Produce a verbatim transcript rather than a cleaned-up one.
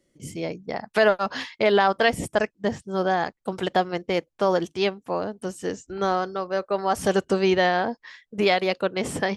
Sí, ahí ya. Pero eh, la otra es estar desnuda completamente todo el tiempo. Entonces, no, no veo cómo hacer tu vida diaria con esa.